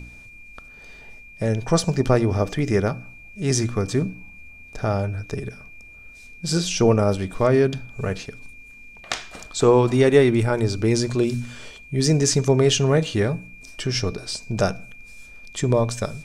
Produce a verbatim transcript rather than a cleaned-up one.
And cross multiply, you have three theta is equal to tan theta. This is shown as required right here. So the idea behind is basically using this information right here to show this. Done. Two marks done.